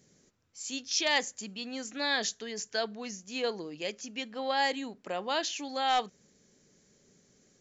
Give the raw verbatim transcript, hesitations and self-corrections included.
Сейчас тебе не знаю, что я с тобой сделаю. Я тебе говорю про вашу лавку.